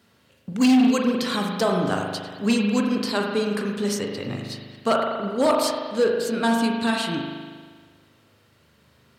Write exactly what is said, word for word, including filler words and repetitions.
We wouldn't have done that. We wouldn't have been complicit in it. But what the Saint Matthew Passion